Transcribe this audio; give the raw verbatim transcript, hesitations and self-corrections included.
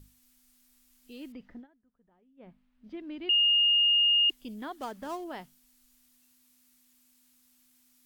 एह् दिक्खना दुखदाई ऐ जे मेरे किन्ना बाद्धा होआ ऐ।